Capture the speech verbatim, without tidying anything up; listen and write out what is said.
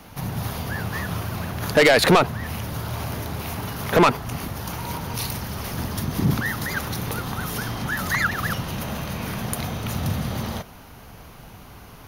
Hey guys, come on. Come on.